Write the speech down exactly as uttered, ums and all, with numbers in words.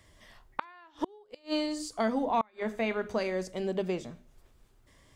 Uh, who is or who are your favorite players in the division?